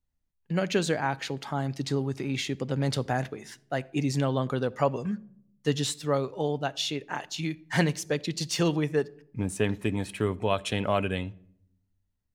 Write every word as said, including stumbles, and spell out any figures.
not just their actual time to deal with the issue, but the mental bandwidth. Like, it is no longer their problem. They just throw all that shit at you and expect you to deal with it. And the same thing is true of blockchain auditing.